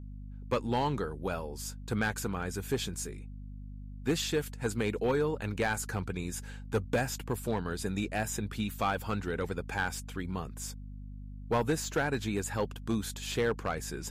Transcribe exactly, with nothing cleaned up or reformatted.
but longer wells to maximize efficiency. This shift has made oil and gas companies the best performers in the S and P five hundred over the past three months. While this strategy has helped boost share prices,